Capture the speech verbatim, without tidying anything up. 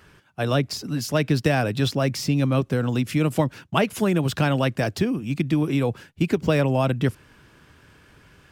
I liked, it's like his dad. I just like seeing him out there in a Leaf uniform. Mike Foligno was kind of like that too. You could do, you know, he could play at a lot of different